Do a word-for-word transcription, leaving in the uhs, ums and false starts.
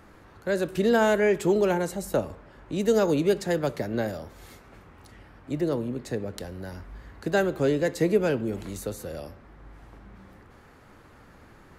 그래서 빌라를 좋은 걸 하나 샀어. 이 등하고 이백 차이밖에 안 나요. 이 등하고 이백 차이밖에 안 나. 그 다음에 거기가 재개발 구역이 있었어요.